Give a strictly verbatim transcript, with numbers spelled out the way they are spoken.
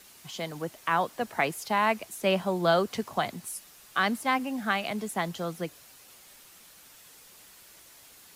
without the price tag, say hello to Quince. I'm snagging high-end essentials like